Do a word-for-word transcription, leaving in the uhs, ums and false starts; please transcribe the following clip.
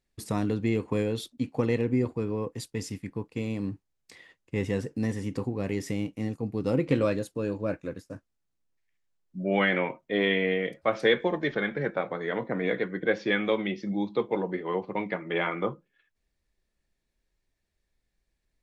gustaban los videojuegos y cuál era el videojuego específico que, que decías, necesito jugar ese en el computador y que lo hayas podido jugar, claro está. Bueno, eh, pasé por diferentes etapas. Digamos que a medida que fui creciendo, mis gustos por los videojuegos fueron cambiando.